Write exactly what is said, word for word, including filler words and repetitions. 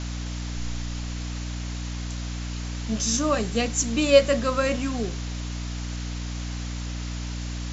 джой я тебе это говорю